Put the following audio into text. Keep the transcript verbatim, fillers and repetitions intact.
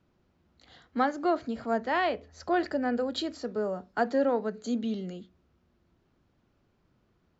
мозгов не хватает сколько надо учиться было а ты робот дебильный